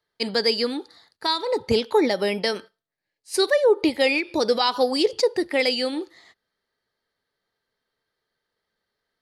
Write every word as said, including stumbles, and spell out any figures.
என்பதையும் கவனத்தில் கொள்ள வேண்டும். சுவையூட்டிகள் பொதுவாக உயிர்ச்சத்துக்களையும்